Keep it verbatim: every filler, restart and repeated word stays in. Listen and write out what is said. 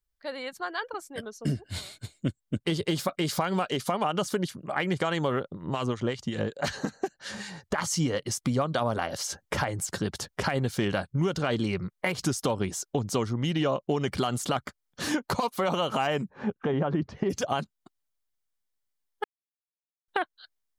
Könnt ihr jetzt mal ein anderes nehmen, ist doch super. Ich, ich, ich fange mal, fang mal an, das finde ich eigentlich gar nicht mal, mal so schlecht hier. Das hier ist Beyond Our Lives. Kein Skript, keine Filter, nur drei Leben, echte Storys und Social Media ohne Glanzlack. Kopfhörer rein, Realität an.